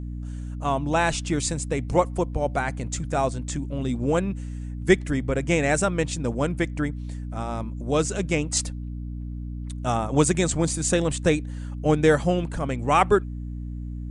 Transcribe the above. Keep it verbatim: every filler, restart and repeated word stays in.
Um, last year, since they brought football back in two thousand two, only one victory. But again, as I mentioned, the one victory um, was against uh, was against Winston-Salem State on their homecoming. Robert